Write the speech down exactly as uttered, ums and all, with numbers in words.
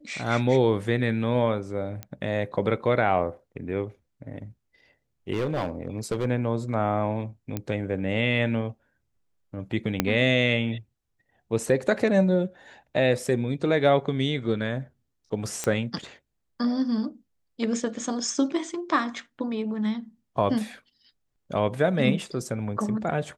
Amor, venenosa, é cobra coral, entendeu? É. Eu não, eu não sou venenoso, não. Não tenho veneno, não pico ninguém. Você que tá querendo é, ser muito legal comigo, né? Como sempre, Uhum. E você tá sendo super simpático comigo, né? Hum. óbvio. Hum. Obviamente, tô sendo muito Como, simpático.